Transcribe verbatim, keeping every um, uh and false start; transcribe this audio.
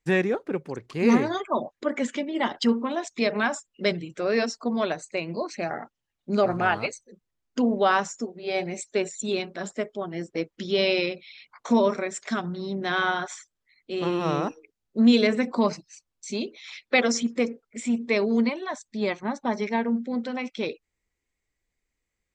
¿En serio? ¿Pero por qué? Claro, porque es que mira, yo con las piernas, bendito Dios, como las tengo, o sea, Ajá. normales, tú vas, tú vienes, te sientas, te pones de pie, corres, caminas, eh, Ajá. miles de cosas, ¿sí? Pero si te, si te unen las piernas, va a llegar un punto en el que